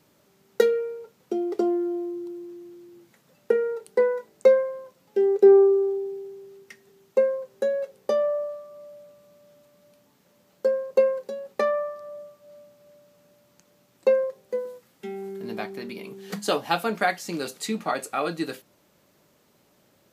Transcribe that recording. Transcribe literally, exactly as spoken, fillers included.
And then back to the beginning. So have fun practicing those two parts. I would do the